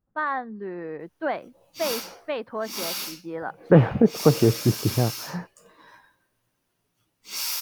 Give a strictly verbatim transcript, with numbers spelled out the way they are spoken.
伴侣对被被拖鞋袭击了，被拖鞋袭击啊！